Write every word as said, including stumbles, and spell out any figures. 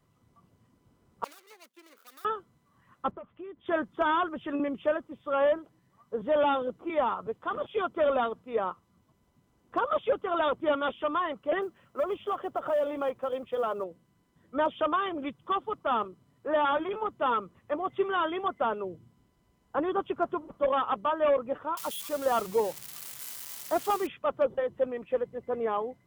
אנחנו רוצים מלחמה? התפקיד של צה"ל ושל ממשלת ישראל זה להרתיע, וכמה שיותר להרתיע. כמה שיותר להרתיע מהשמיים, כן? לא לשלוח את החיילים העיקרים שלנו. מהשמיים, לתקוף אותם, להעלים אותם. הם רוצים להעלים אותנו. אני יודעת שכתוב בתורה, הבא להורגך, השם להרגו. איפה המשפט הזה אצל ממשלת נתניהו?